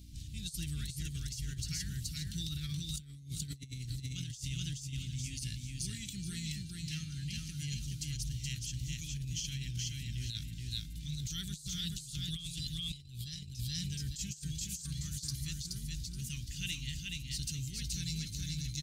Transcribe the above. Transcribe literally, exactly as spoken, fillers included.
You can just leave it right here, leave it right here, spare tire, pull it out, pull it out with the weather seal, weather seal to use it, use or you can bring it down underneath the vehicle towards the hitch, and we'll go ahead and show you how you do that. Do that. On the driver's side, there's a grommet, vent, that are too small for a harness to fit through without cutting it. So to avoid cutting it, we're going to